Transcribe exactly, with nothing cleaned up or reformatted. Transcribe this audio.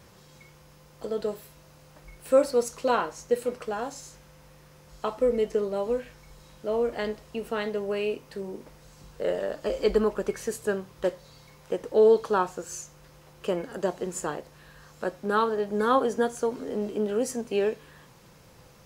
a lot of, first was class, different class, upper, middle, lower, lower, and you find a way to uh, a, a democratic system that that all classes can adapt inside. But now that now is not so. In, in the recent year,